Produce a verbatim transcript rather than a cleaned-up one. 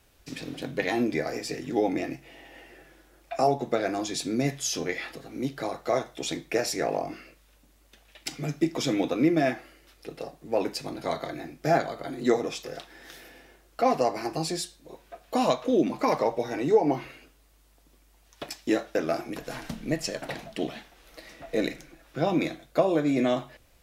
semmoisia brändiaiheisia juomia, niin alkuperäinen on siis Metsuri, tuota Mikael Karttusen käsialaa. Mä nyt pikkusen muutan nimeä tuota, vallitsevan raaka-aineen, pääraaka-aineen johdosta ja kaataa vähän. Tää on siis kaa, kuuma, kaakaopohjainen juoma. Ja tällä mitä tähän metsäjätkään tulee. Eli Brahmian kalleviinaa,